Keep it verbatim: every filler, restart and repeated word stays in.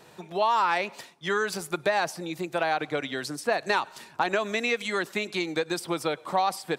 why yours is the best and you think that I ought to go to yours instead. Now, I know many of you are thinking that this was a CrossFit